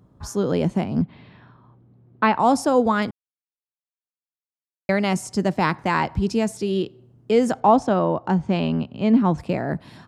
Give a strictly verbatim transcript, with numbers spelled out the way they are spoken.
absolutely a thing. I also want awareness to the fact that P T S D is also a thing in healthcare.